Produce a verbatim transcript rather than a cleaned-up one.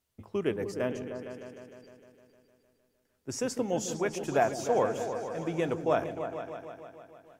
included extension. The system will switch to that source and begin to play.